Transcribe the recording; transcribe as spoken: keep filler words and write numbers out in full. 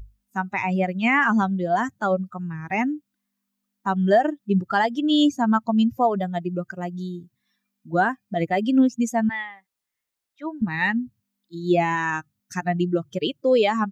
Sampai akhirnya alhamdulillah tahun kemarin Tumblr dibuka lagi nih sama Kominfo, udah gak diblokir lagi. Gue balik lagi nulis di sana. Cuman ya karena diblokir itu ya